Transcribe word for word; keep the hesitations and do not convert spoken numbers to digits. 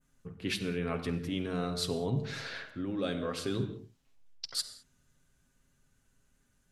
Kirchner in Argentina, and so on, Lula in Brazil.